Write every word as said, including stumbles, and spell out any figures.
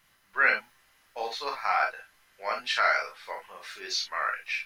Brehm also had one child from her first marriage.